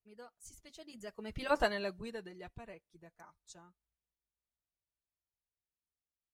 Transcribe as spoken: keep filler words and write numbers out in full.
Mido si specializza come pilota nella guida degli apparecchi da caccia.